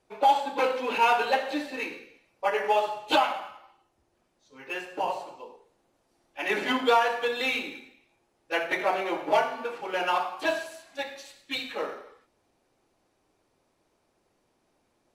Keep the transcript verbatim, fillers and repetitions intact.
Impossible to have electricity, but it was done. So it is possible. And if you guys believe that becoming a wonderful and artistic speaker